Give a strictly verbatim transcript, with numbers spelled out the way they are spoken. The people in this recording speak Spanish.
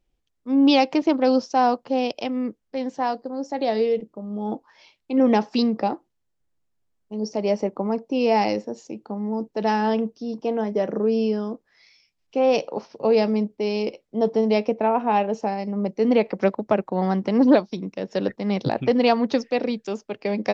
Mira que siempre he gustado que he pensado que me gustaría vivir como en una finca. Me gustaría hacer como actividades así como tranqui, que no haya ruido, que uf, obviamente no tendría que trabajar, o sea, no me tendría que preocupar cómo mantener la finca, solo tenerla. Tendría muchos perritos porque me